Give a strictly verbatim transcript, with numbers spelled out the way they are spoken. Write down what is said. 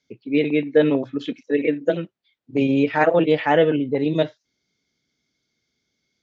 كبير جدًا وفلوسه كتيرة جدًا، بيحاول يحارب الجريمة ف